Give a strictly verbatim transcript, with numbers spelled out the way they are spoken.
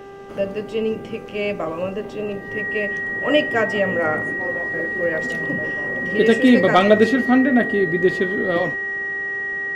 তাদের ট্রেনিং থেকে বাবা মাদের ট্রেনিং থেকে অনেক কাজই আমরা করে আসছি। এটা কি বাংলাদেশের ফান্ডে নাকি বিদেশের?